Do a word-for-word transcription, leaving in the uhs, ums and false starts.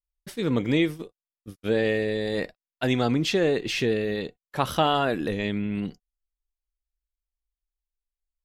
כיפי ומגניב, ואני מאמין ש, שככה